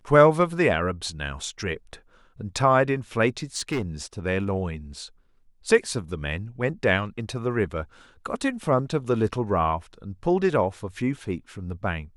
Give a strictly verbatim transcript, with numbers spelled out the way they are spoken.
Twelve of the Arabs now stripped, and tied inflated skins to their loins. Six of the men went down into the river, got in front of the little raft, and pulled it off a few feet from the bank.